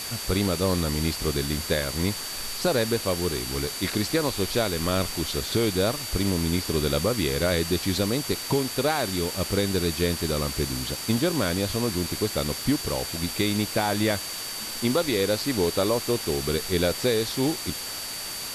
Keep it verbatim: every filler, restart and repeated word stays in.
prima donna ministro degli interni, sarebbe favorevole. Il cristiano sociale Markus Söder, primo ministro della Baviera, è decisamente contrario a prendere gente da Lampedusa. In Germania sono giunti quest'anno più profughi che in Italia. In Baviera si vota l'otto ottobre e la C S U,